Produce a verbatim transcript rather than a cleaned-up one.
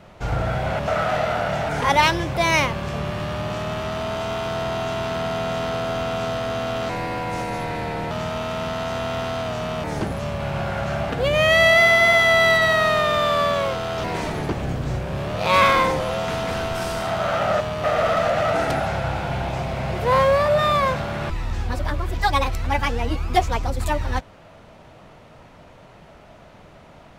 Around the tempo. Masuk angkot situ galera, mereka nyanyi just like all sister.